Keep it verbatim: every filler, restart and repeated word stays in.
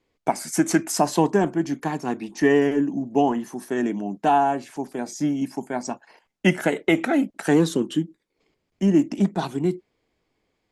Parce que c'est- c'est- ça sortait un peu du cadre habituel où, bon, il faut faire les montages, il faut faire ci, il faut faire ça. Il crée, et quand il créait son truc, il, était, il parvenait